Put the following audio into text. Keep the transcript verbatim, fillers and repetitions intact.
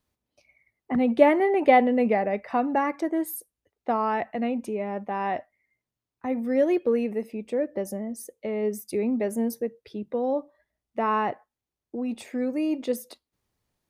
And again and again and again, I come back to this thought and idea that I really believe the future of business is doing business with people that we truly just